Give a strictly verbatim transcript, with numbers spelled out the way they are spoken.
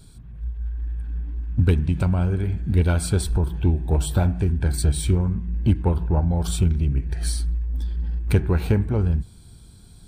Bendita Madre, gracias por tu constante intercesión y por tu amor sin límites. Que tu ejemplo de